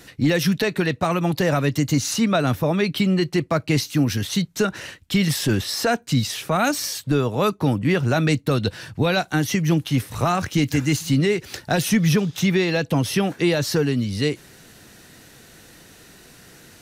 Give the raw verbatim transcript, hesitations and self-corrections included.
Il ajoutait que les parlementaires avaient été si mal informés qu'il n'était pas question, je cite, qu'ils se satisfassent de reconduire la méthode. Voilà un subjonctif rare qui était destiné à subjonctiver l'attention et à solenniser